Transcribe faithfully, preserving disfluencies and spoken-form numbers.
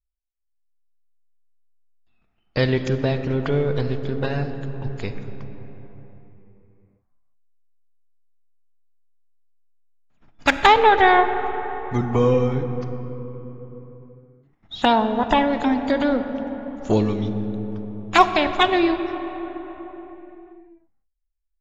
A little back loader, a little back. Okay. Goodbye, loader. Goodbye. So, what are we going to do? Follow me. Okay, follow you.